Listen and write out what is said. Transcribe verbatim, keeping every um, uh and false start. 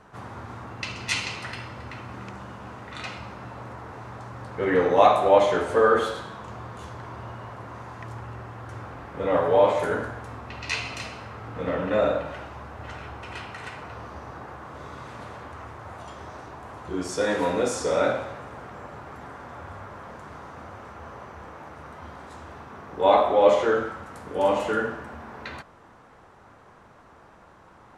Go to your lock washer first, then our washer, then our nut. Do the same on this side. Lock washer, washer,